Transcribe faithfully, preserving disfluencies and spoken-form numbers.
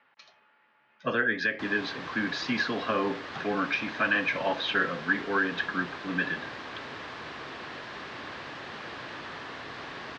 Other executives include Cecil Ho, former Chief Financial Officer of Reorient Group Limited.